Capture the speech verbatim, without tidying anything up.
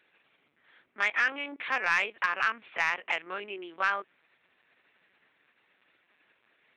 Mae angen cyrraedd ar amser er mwyn i ni weld